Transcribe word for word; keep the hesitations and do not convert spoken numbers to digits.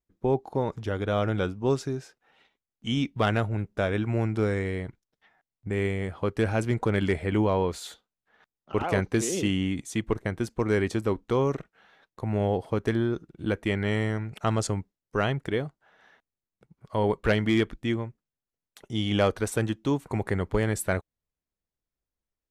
poco, ya grabaron las voces y van a juntar el mundo de, de Hotel Has-Been con el de Hello a Oz. Porque Ah, ok. antes sí, sí, porque antes por derechos de autor, como Hotel la tiene Amazon Prime, creo, o Prime Video, digo, y la otra está en YouTube, como que no podían estar